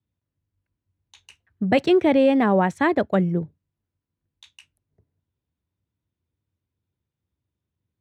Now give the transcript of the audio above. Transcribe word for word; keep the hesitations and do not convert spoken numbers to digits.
Baƙin kare yana wasa da ƙwallo.